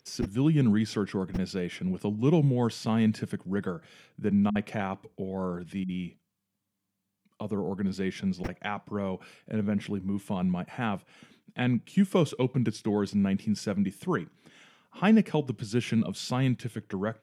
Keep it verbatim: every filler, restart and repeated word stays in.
civilian research organization with a little more scientific rigor than NICAP or the other organizations like APRO and eventually MUFON might have. And Q F O S opened its doors in nineteen seventy-three. Hynek held the position of scientific director